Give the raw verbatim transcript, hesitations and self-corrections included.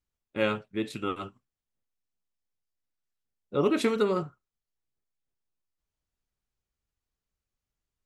É, Vietnã. Eu nunca tive muita.